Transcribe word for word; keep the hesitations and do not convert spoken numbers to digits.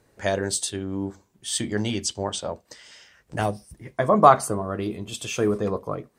patterns to suit your needs more so. Now, I've unboxed them already, and just to show you what they look like.